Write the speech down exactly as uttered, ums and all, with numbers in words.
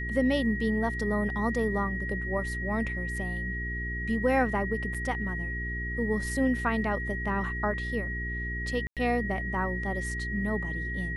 The maiden being left alone all day long, the good dwarfs warned her, saying, "Beware of thy wicked stepmother, who will soon find out that thou art here. Take care that thou lettest nobody in."